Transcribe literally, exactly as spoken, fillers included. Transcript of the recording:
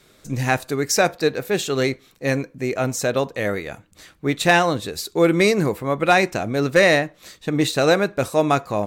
have to accept it officially in the unsettled area. We challenge this. Urminhu from a Braita, milveh shemishtaremet bechol makom.